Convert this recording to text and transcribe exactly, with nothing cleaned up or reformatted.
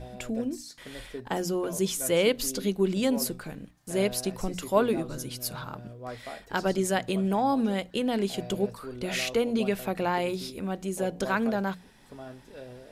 tun, also sich selbst regulieren zu können, selbst die Kontrolle über sich zu haben. Aber dieser enorme innerliche Druck, der ständige Vergleich, immer dieser Drang danach,